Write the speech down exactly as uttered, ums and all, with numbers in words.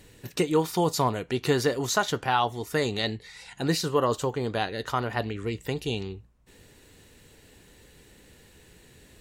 get your thoughts on it, because it was such a powerful thing, and and this is what I was talking about. It kind of had me rethinking